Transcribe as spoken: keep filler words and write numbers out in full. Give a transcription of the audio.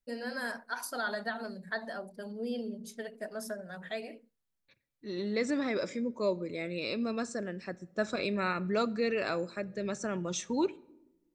ان انا احصل على دعم من حد او تمويل من شركة مثلا او حاجة؟ لازم هيبقى في مقابل، يعني يا اما مثلا هتتفقي مع بلوجر او حد مثلا مشهور،